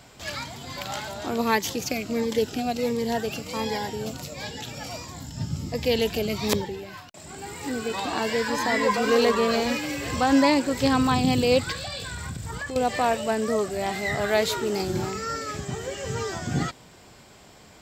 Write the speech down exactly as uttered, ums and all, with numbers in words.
और वहाँ आज की एक्साइटमेंट भी देखने वाली है। और मेरा देखिए कहाँ जा रही है, अकेले अकेले घूम रही है। देखिए आगे भी सारे झूले लगे हुए हैं, बंद हैं क्योंकि हम आए हैं लेट, पूरा पार्क बंद हो गया है और रश भी नहीं है।